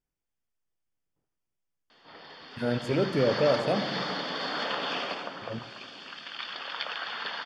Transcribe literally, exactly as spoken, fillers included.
ده انشيلوتي وقتها صح؟